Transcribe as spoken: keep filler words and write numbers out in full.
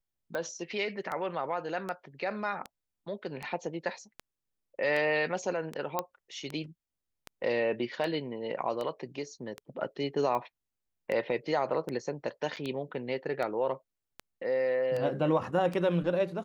بس في عده عوامل مع بعض لما بتتجمع ممكن الحادثه دي تحصل. آه مثلا ارهاق شديد آه بيخلي ان عضلات الجسم تبقى تبتدي تضعف، آه فيبتدي عضلات اللسان ترتخي، ممكن ان هي ترجع لورا. ده آه ده لوحدها كده من غير اي